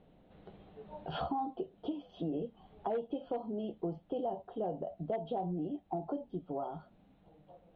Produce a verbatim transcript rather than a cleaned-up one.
Franck Kessié a été formé au Stella Club d'Adjamé en Côte d'Ivoire.